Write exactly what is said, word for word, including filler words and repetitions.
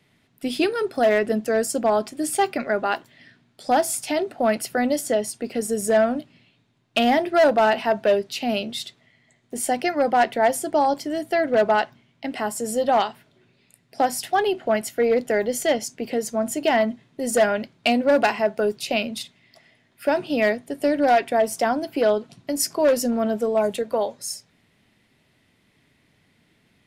The human player then throws the ball to the second robot, plus ten points for an assist because the zone and robot have both changed. The second robot drives the ball to the third robot and passes it off, plus twenty points for your third assist because once again the zone and robot have both changed. From here, the third robot drives down the field and scores in one of the larger goals.